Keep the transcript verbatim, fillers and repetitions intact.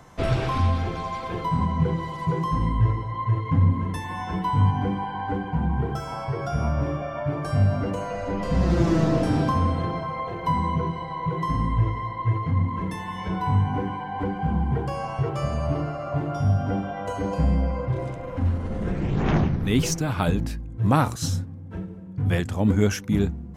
Nächster Halt Mars. Weltraumhörspiel